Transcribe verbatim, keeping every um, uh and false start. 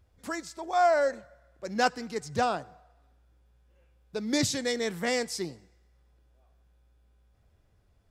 Preach the word, but nothing gets done. The mission ain't advancing.